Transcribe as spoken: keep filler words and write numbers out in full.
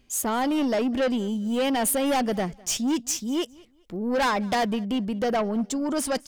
ಸಾಲಿ ಲೈಬ್ರರಿ ಏನ್ ಅಸಹ್ಯಾಗದ ಛೀ ಛೀ ಪೂರಾ ಅಡ್ಡಾದಿಡ್ಡಿ ಬಿದ್ದದ ಒಂಚೂರು ಸ್ವಚ್ಛ